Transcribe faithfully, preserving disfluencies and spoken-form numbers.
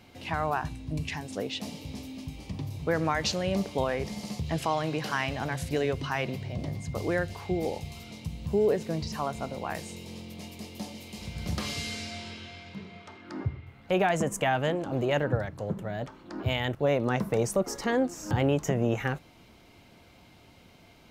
Kerouac in translation. We're marginally employed and falling behind on our filial piety payments, but we're cool. Who is going to tell us otherwise? Hey guys, it's Gavin. I'm the editor at Gold Thread. And wait, my face looks tense? I need to be happy.